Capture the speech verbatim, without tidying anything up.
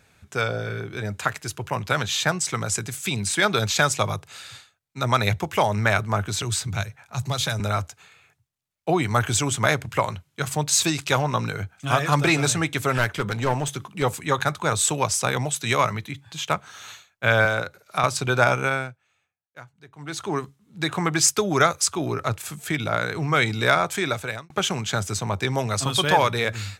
rent taktiskt på planet, även känslomässigt. Det finns ju ändå en känsla av att när man är på plan med Marcus Rosenberg, att man känner att oj, Marcus Rosenberg är på plan. Jag får inte svika honom nu. Han, nej, han brinner nej. så mycket för den här klubben. Jag, måste, jag, jag kan inte gå här och såsa. Jag måste göra mitt yttersta. Eh, alltså det där... Eh, ja, det, kommer bli skor, det kommer bli stora skor att fylla. Omöjliga att fylla för en person, känns det som att det är många som ja, får ta det,